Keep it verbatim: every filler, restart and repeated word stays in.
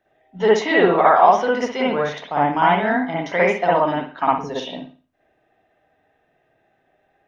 The two are also distinguished by minor and trace element composition.